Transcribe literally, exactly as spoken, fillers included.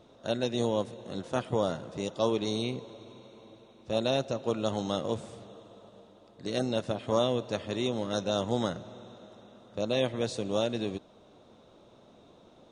الذي هو الفحوى في قوله فلا تقل لهما أف، لأن فحواه تحريم أذاهما، فلا يحبس الوالد